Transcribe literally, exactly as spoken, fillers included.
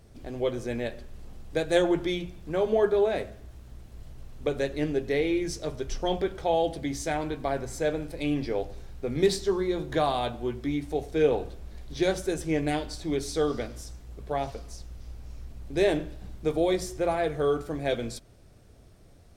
and what is in it, that there would be no more delay, but that in the days of the trumpet call to be sounded by the seventh angel, the mystery of God would be fulfilled, just as he announced to his servants, the prophets. Then the voice that I had heard from heaven